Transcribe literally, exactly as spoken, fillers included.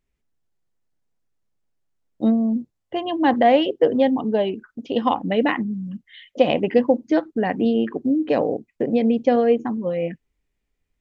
Ừm, thế nhưng mà đấy tự nhiên mọi người, chị hỏi mấy bạn trẻ về cái hôm trước là đi cũng kiểu tự nhiên đi chơi xong rồi